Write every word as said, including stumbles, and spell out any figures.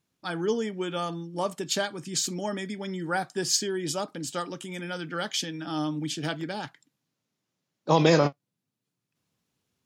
I really would um, love to chat with you some more. Maybe when you wrap this series up and start looking in another direction, um, we should have you back. Oh, man.